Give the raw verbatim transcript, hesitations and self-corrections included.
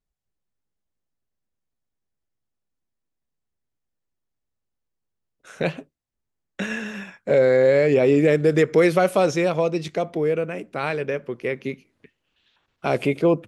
É, e aí ainda depois vai fazer a roda de capoeira na Itália, né? Porque aqui, aqui que eu